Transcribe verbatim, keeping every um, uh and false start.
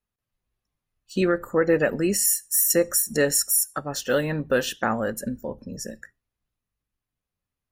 He recorded at least six discs of Australian bush ballads and folk music.